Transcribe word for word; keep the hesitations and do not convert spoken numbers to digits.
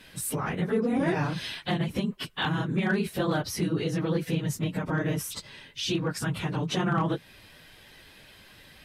slide everywhere. Yeah. And I think uh, Mary Phillips, who is a really famous makeup artist, she works on Kendall Jenner all the